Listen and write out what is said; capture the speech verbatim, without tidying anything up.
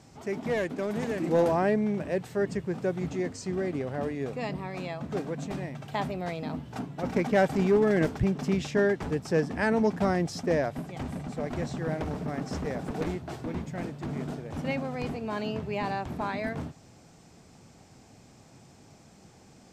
Take care. Don't hit anyone. Well, I'm Ed Furtick with W G X C Radio. How are you? Good. How are you? Good. What's your name? Kathy Marino. Okay, Kathy, you're wearing a pink T-shirt that says Animal Kind Staff. Yes. So I guess you're Animal Kind Staff. What are you What are you trying to do here today? Today we're raising money. We had a fire